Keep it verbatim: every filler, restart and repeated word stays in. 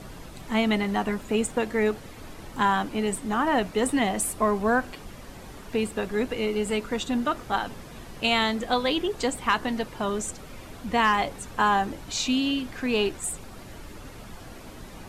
I am in another Facebook group. Um, it is not a business or work Facebook group. It is a Christian book club. And a lady just happened to post that um, she creates